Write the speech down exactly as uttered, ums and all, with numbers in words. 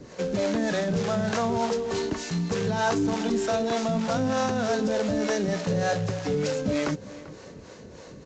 Primer hermano, la sonrisa de mamá al verme deletrear.